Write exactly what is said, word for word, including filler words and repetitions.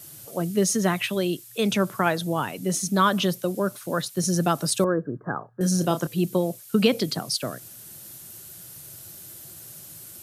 Like, this is actually enterprise-wide. This is not just the workforce. This is about the stories we tell. This is about the people who get to tell stories.